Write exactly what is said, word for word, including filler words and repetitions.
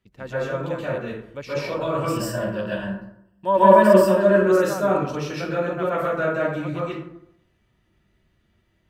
تجلو کرده و شعارهایی سر داده‌اند. معاون سالار لرستان کشته شدن دو نفر در درگیری‌های